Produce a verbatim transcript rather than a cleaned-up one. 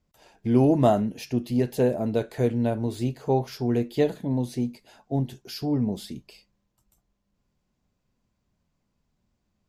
Lohmann studierte an der Kölner Musikhochschule Kirchenmusik und Schulmusik.